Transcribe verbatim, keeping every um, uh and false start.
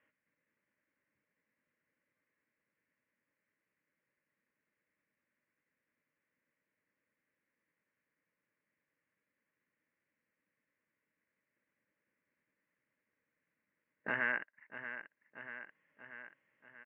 อะฮะอะฮะอะฮะอะฮะอะฮะ